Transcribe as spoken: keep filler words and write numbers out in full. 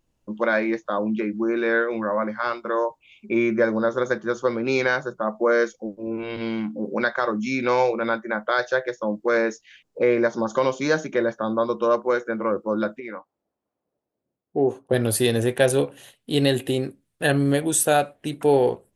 por ahí está un Jay Wheeler, un Rauw Alejandro, y de algunas otras artistas femeninas está pues un, una Karol G, ¿no? Una Nati Natasha, que son pues eh, las más conocidas y que la están dando toda pues dentro del pop latino. Uf, bueno, sí, en ese caso, y en el teen, a mí me gusta tipo